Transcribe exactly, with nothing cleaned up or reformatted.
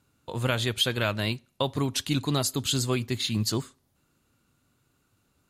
w razie przegranej, oprócz kilkunastu przyzwoitych sińców?